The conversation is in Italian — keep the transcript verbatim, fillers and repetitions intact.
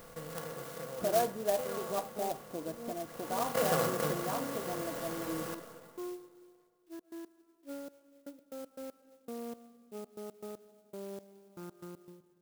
Però è divertito a poco, perché nel suo caso è l'insegnante con le bambini.